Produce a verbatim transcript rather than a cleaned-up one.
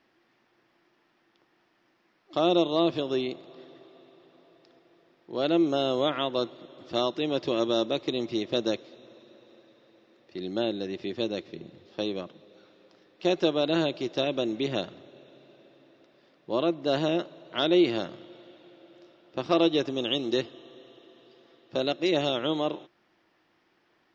قال الرافضي: ولما وعظت فاطمة أبا بكر في فدك، في المال الذي في فدك في خيبر، كتب لها كتابا بها وردها عليها، فخرجت من عنده فلقيها عمر